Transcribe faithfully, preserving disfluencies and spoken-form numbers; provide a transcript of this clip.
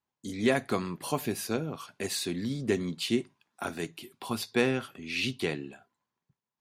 Il y a comme professeur et se lie d'amitié avec Prosper Giquel.